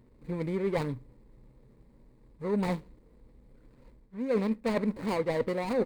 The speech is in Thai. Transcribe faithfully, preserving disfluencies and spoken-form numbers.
ที่วันนี้หรือยังรู้ไหมเรื่องนั้นกลายเป็นข่าวใหญ่ไปแล้ว